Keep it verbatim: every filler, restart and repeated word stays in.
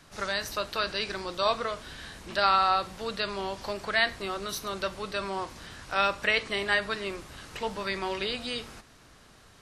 Prvenstvo to je da igramo dobro, da budemo konkurentni, odnosno da budemo pretnja i najboljim klubovima u ligi.